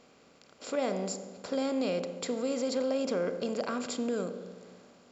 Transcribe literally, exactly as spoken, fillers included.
Friends planned to visit later in the afternoon.